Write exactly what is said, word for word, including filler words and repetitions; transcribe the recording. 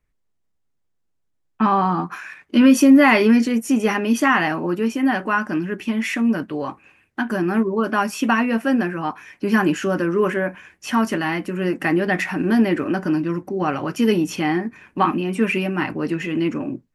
哦，因为现在因为这季节还没下来，我觉得现在的瓜可能是偏生的多。那可能如果到七八月份的时候，就像你说的，如果是敲起来就是感觉有点沉闷那种，那可能就是过了。我记得以前往年确实也买过，就是那种